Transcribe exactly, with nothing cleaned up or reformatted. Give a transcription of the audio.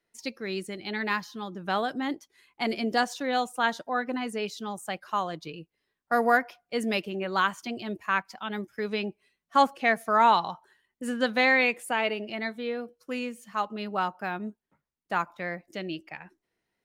degrees in international development and industrial slash organizational psychology. Her work is making a lasting impact on improving healthcare for all. This is a very exciting interview. Please help me welcome Doctor Danica.